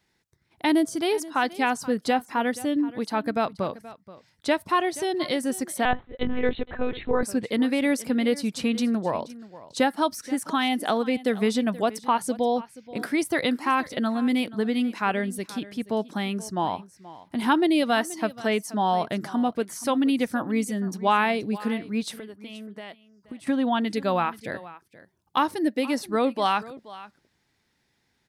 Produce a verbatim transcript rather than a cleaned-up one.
And in today's and in podcast today's with Jeff Patterson, Patterson, we talk about both. Talk about both. Jeff Patterson, Jeff Patterson is a success and leadership coach who works with innovators committed to changing the world. Jeff helps his clients elevate their vision of what's possible, increase their impact, and eliminate limiting patterns that keep people playing small. And how many of us have played small and come up with so many different reasons why we couldn't reach for the thing that we truly wanted to go after? Often the biggest roadblock